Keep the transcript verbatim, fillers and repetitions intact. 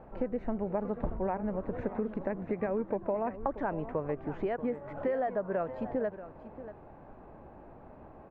Kiedyś on był bardzo popularny, bo te przepiórki tak biegały po polach. Oczami człowiek już je. Jest tyle dobroci, tyle